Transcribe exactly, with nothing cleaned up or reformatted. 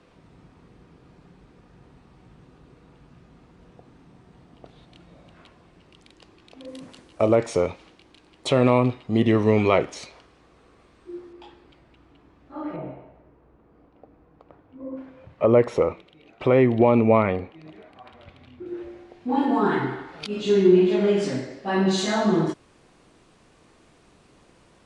Alexa, turn on media room lights. Okay. Alexa, play One Wine. One Wine, featuring Major Lazer by Michelle Monte.